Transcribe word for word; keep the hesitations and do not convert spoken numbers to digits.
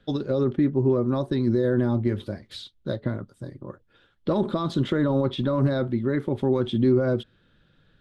the other people who have nothing there now give thanks, that kind of a thing. Or don't concentrate on what you don't have. Be grateful for what you do have.